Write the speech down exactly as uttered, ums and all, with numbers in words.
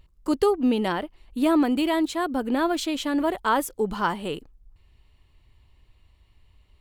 कुतुब मिनार ह्या मंदिरांच्या भग्नावशेषांवर आज उभा आहे.